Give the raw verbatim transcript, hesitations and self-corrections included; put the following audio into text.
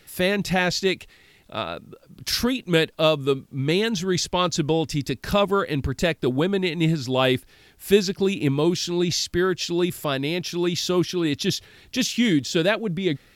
fantastic uh, treatment of the man's responsibility to cover and protect the women in his life, physically, emotionally, spiritually, financially, socially. It's just, just huge. So that would be a